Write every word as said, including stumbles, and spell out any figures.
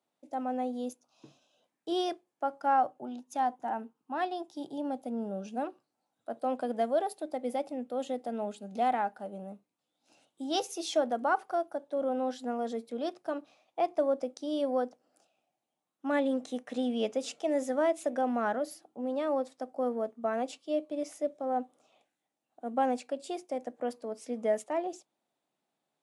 там она есть. И пока улетята маленькие, им это не нужно. Потом, когда вырастут, обязательно тоже это нужно для раковины. И есть еще добавка, которую нужно ложить улиткам. Это вот такие вот маленькие креветочки. Называется гомарус. У меня вот в такой вот баночке я пересыпала. Баночка чистая, это просто вот следы остались.